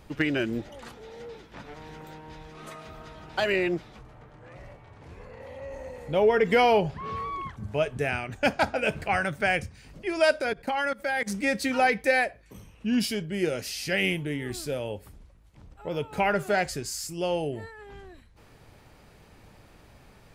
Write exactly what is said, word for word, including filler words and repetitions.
pooping and I mean nowhere to go but down. The Carnifex. You let the Carnifex get you like that? You should be ashamed of yourself. Bro, the Carnifex is slow.